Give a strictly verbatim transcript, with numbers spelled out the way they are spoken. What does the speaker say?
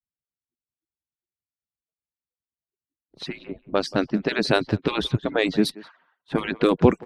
Sí, bastante interesante todo esto que me dices, sobre todo porque